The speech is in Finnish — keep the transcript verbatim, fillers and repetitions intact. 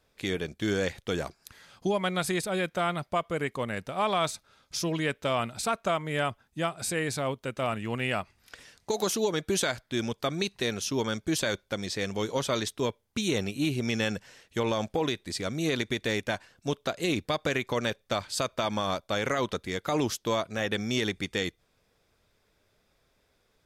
työntekijöiden työehtoja. Huomenna siis ajetaan paperikoneita alas, suljetaan satamia ja seisautetaan junia. Koko Suomi pysähtyy, mutta miten Suomen pysäyttämiseen voi osallistua pieni ihminen, jolla on poliittisia mielipiteitä, mutta ei paperikonetta, satamaa tai rautatiekalustoa näiden mielipiteitä